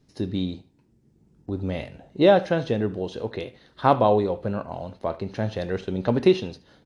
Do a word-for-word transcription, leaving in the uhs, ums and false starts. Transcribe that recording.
to be with men. Yeah, transgender bullshit. Okay, how about we open our own fucking transgender swimming competitions?